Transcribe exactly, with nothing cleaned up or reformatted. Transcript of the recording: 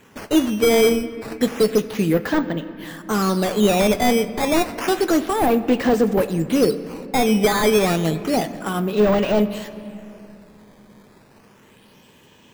is very specific to your company. Um, yeah, and, and, and that's perfectly fine because of what you do and why you're on LinkedIn. Um, you know, and, and